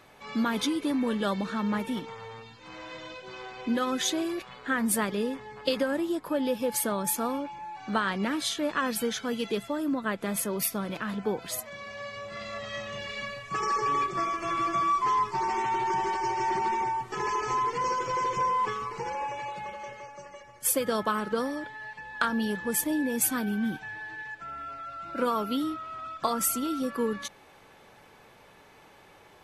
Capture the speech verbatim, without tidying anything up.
مجید ملا محمدی. ناشر حنظله، اداره کل حفظ آثار و نشر ارزش‌های دفاع مقدس استان البرز. صدا بردار امیر حسین سلیمی. راوی آسیه گرج.